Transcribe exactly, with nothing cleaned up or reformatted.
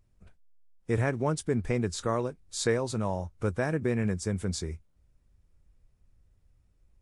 It had once been painted scarlet, sails and all, but that had been in its infancy.